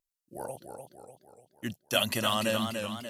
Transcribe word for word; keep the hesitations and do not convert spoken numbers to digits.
world, world, world, world. You're dunking, dunking on him. On him.